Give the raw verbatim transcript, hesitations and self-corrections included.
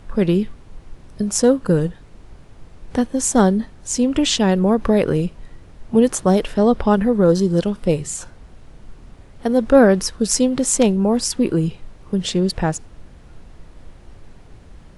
pretty, and so good, that the sun seemed to shine more brightly when its light fell upon her rosy little face, and the birds would seem to sing more sweetly when she was passing.